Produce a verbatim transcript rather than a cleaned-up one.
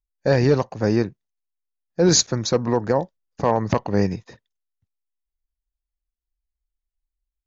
Ahya Leqbayel, alsefemt ablug-a, teɣṛem taqbaylit.